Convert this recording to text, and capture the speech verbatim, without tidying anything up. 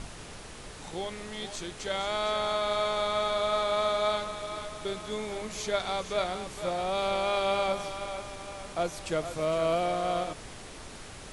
خون میچکن به دوش ابوالفضل از کفن